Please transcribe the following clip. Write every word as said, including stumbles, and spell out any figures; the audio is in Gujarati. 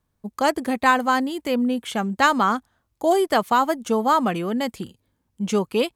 કદ ઘટાડવાની તેમની ક્ષમતામાં કોઈ તફાવત જોવા મળ્યો નથી, જો કે.